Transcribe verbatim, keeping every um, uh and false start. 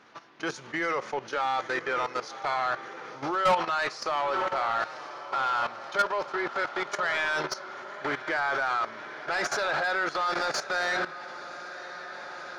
Just beautiful job they did on this car. Real nice, solid car. Um, turbo three fifty trans. We've got um, nice set of headers on this thing.